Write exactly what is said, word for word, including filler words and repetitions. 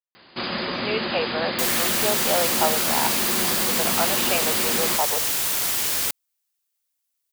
This newspaper, the Bloomfield Daily Telegraph, is an unashamedly Republican